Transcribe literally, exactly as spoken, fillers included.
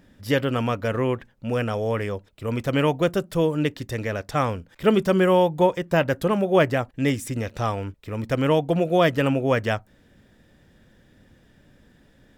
Jiado na Maga Road mwena worio. Kilomita mirongo itatu ni Kitengela Town. Kilomita mirongo itandatu na mugwanja ni Isinya Town. Kilomita mirongo mugwanja na mugwanja